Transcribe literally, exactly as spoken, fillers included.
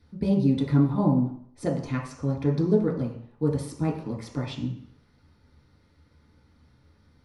"Beg you to come home," said the tax collector deliberately, with a spiteful expression.